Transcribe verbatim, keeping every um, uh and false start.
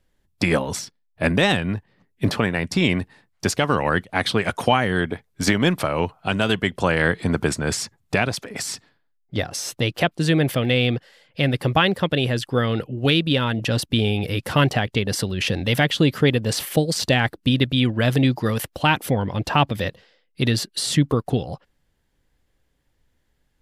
deals. And then in twenty nineteen, DiscoverOrg actually acquired ZoomInfo, another big player in the business data space. Yes, they kept the ZoomInfo name, and the combined company has grown way beyond just being a contact data solution. They've actually created this full stack B two B revenue growth platform on top of it. It is super cool.